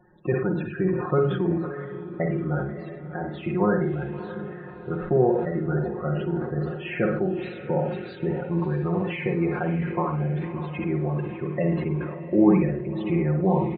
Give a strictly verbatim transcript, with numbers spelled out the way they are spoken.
Difference between the Pro Tools edit modes and Studio One edit modes. There are four edit modes in Pro Tools. There's Shuffle, Spot, Split and Grid. I want to show you how you find those in Studio One if you're editing audio in Studio One.